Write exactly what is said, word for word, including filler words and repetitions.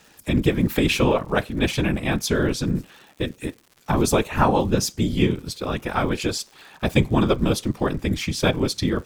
and giving facial recognition and answers. And it, it I was like, how will this be used? Like, I was just, I think one of the most important things she said was, to your